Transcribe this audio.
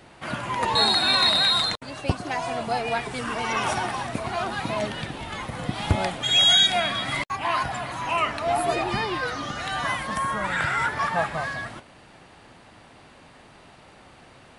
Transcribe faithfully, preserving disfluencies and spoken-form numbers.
Just face mask on the boy, watch him move himself.